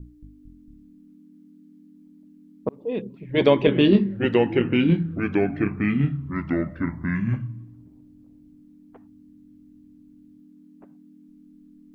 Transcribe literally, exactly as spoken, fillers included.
Ok, tu jouais dans quel pays? Mais dans quel pays? Mais dans quel pays? Mais dans quel pays?